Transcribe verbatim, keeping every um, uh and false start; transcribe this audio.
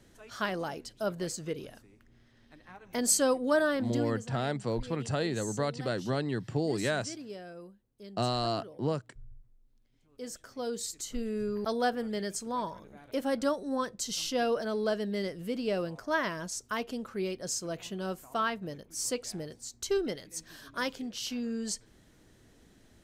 highlight of this video. And so what I'm More doing More time, folks. I want to tell you that we're brought to you by Run Your Pool. This yes. video in uh, look. is close to eleven minutes long. If I don't want to show an eleven minute video in class, I can create a selection of five minutes, six minutes, two minutes. I can choose